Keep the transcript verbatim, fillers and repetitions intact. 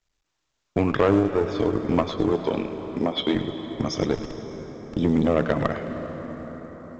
Un rayo de sol más juguetón, más vivo, más alegre, iluminó la cámara.